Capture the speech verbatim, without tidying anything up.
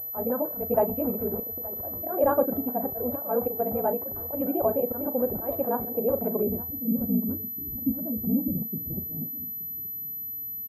आजीना हो हमें अपनी राय दीजिए। बीबीसी उर्दू के ईरान, इराक और तुर्की की सरहद पर ऊंचा पहाड़ों के ऊपर रहने वाली और यजीदी औरतें इस्लामी हुकूमत दाइश के खिलाफ जंग के लिए मुतहद हो गई है।